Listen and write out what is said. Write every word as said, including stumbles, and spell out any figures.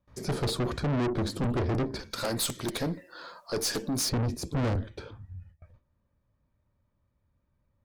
Die Gäste versuchten, möglichst unbehelligt dreinzublicken, als hätten sie nichts bemerkt.